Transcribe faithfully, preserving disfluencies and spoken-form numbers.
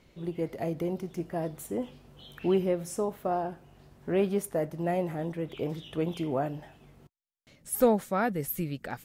Duplicate identity cards. We have so far registered nine hundred twenty-one. So far, the Civic